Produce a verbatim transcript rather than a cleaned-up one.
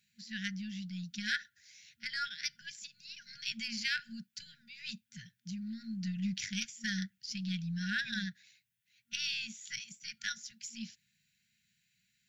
sur Radio Judaïka. Alors, à Goscinny, on est déjà au tome huit du Monde de Lucrèce chez Gallimard. Et c'est, c'est un succès